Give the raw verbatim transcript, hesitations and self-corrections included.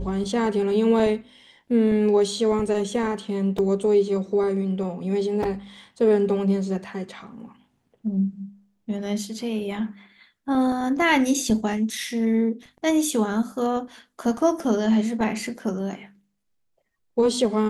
欢夏天了，因为，嗯，我希望在夏天多做一些户外运动，因为现在这边冬天实在太长了。嗯，原来是这样。嗯，那你喜欢吃？那你喜欢喝可口可乐还是百事可乐呀？我喜欢